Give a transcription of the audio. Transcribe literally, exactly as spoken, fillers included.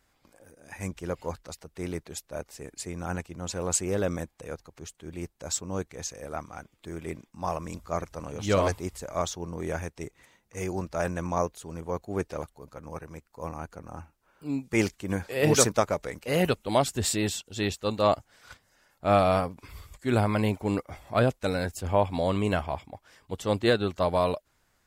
henkilökohtaista tilitystä, että se, siinä ainakin on sellaisia elementtejä, jotka pystyy liittämään sun oikeaan elämään, tyylin Malmin kartano, jossa Joo. olet itse asunut ja heti ei unta ennen maltsua, niin voi kuvitella, kuinka nuori Mikko on aikanaan pilkkinyt Ehdot, bussin takapenkin. Ehdottomasti siis, siis tota, ää, kyllähän mä niin kuin ajattelen, että se hahmo on minä hahmo, mutta se on tietyllä tavalla